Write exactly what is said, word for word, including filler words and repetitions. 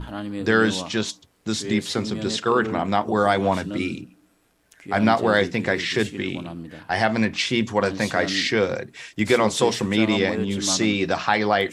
there is just this deep sense of discouragement. I'm not where I want to be. I'm not where I think I should be. I haven't achieved what I think I should. You get on social media and you see the highlight